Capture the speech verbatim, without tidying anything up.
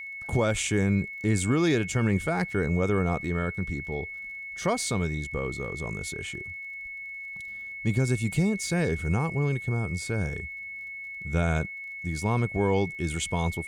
question is really a determining factor in whether or not the American people trust some of these bozos on this issue. Because if you can't say, if you're not willing to come out and say that the Islamic world is responsible